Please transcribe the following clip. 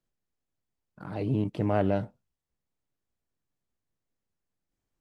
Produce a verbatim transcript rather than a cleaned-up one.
Ay, qué mala.